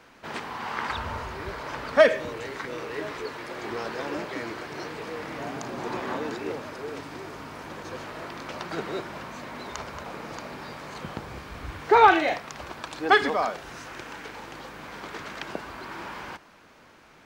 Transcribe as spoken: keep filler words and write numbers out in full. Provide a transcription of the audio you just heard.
Hey! Come on here! fifty-five!